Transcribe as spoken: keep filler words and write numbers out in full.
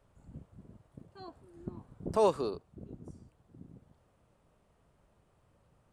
豆腐の豆腐